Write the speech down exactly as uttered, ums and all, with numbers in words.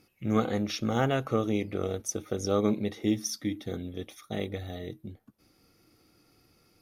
Nur ein schmaler Korridor zur Versorgung mit Hilfsgütern wird freigehalten.